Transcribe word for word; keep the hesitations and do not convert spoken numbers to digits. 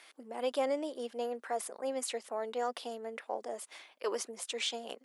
We met again in the evening, and presently Mister Thorndale came and told us it was Mister Shane.